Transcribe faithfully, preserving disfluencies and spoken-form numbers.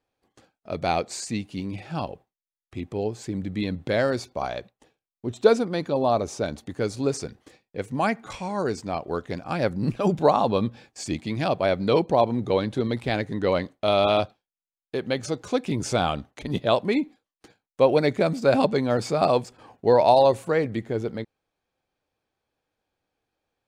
about seeking help. People seem to be embarrassed by it, which doesn't make a lot of sense because, listen, if my car is not working, I have no problem seeking help. I have no problem going to a mechanic and going, uh, it makes a clicking sound. Can you help me? But when it comes to helping ourselves, we're all afraid because it makes